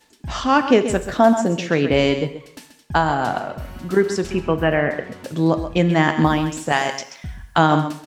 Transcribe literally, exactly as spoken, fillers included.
pockets of concentrated uh, groups of people that are in that mindset. Um,